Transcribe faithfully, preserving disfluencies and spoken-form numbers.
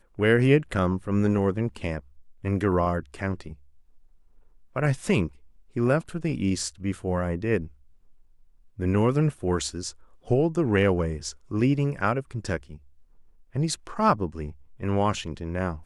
where he had come from the northern camp in Girard County. But I think he left for the east before I did. The northern forces hold the railways leading out of Kentucky, and he's probably in Washington now.